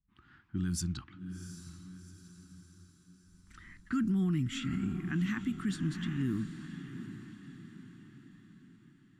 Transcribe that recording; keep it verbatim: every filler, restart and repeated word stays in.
who lives in Dublin. Good morning, Shay, and happy Christmas to you.